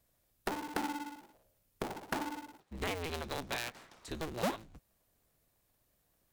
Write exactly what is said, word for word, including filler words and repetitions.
Then we're going to go back to the one.